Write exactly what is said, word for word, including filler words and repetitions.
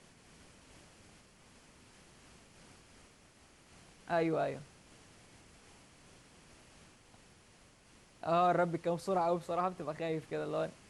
ايوه ايوه. اه الرب كان بسرعه قوي بصراحه، بتبقى خايف كده اللي هو